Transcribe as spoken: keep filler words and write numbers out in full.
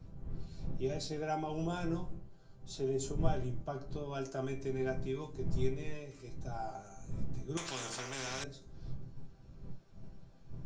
Y a ese drama humano se le suma el impacto altamente negativo que tiene esta, este grupo de enfermedades